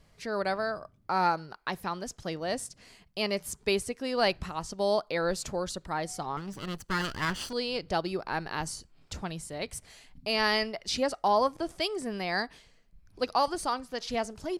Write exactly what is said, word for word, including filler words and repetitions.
or whatever, um, I found this playlist, and it's basically like possible Eras Tour surprise songs, and it's by Ashley W M S twenty-six, and she has all of the things in there, like all the songs that she hasn't played